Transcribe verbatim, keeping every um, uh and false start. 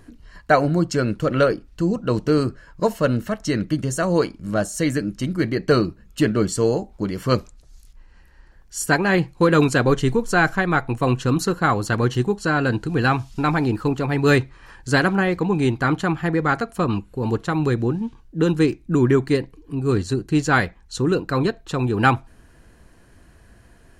tạo môi trường thuận lợi, thu hút đầu tư, góp phần phát triển kinh tế xã hội và xây dựng chính quyền điện tử, chuyển đổi số của địa phương. Sáng nay, Hội đồng Giải báo chí quốc gia khai mạc vòng chấm sơ khảo Giải báo chí quốc gia lần thứ mười lăm năm hai nghìn không trăm hai mươi. Giải năm nay có một nghìn tám trăm hai mươi ba tác phẩm của một trăm mười bốn đơn vị đủ điều kiện gửi dự thi giải, số lượng cao nhất trong nhiều năm.